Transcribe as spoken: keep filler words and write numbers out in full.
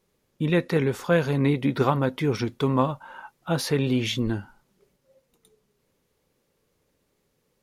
Il était le frère aîné du dramaturge Thomas Asselijn.